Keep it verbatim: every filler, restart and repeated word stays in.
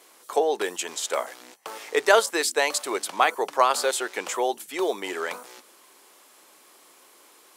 Cold engine start. It does this thanks to its microprocessor-controlled fuel metering.